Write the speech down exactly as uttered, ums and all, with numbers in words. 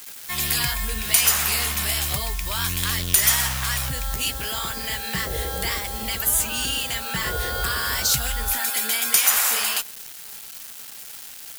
People on the map that never seen a map. I showed them something they never seen.